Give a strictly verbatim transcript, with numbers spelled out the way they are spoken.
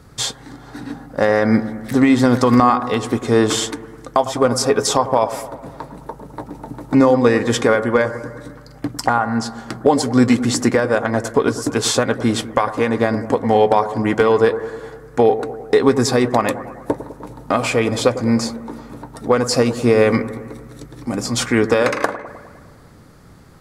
Um, the reason I've done that is because obviously when I take the top off, normally they just go everywhere, and once I've glued these pieces together I'm going to have to put this, this centrepiece back in again, put them all back and rebuild it. But it, with the tape on it, I'll show you in a second, when I take um, when it's unscrewed there,